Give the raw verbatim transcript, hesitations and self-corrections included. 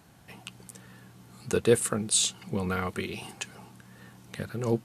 The difference will now be to get an open